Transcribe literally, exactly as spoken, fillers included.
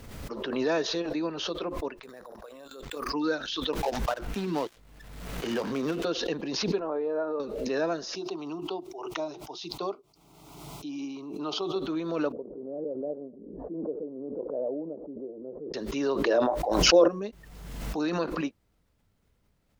oportunidad de ser, digo nosotros porque me acompañó el doctor Ruda, nosotros compartimos los minutos. En principio nos había dado, le daban siete minutos por cada expositor y nosotros tuvimos la oportunidad de hablar cinco o seis minutos cada uno, así que en ese sentido quedamos conformes, pudimos explicar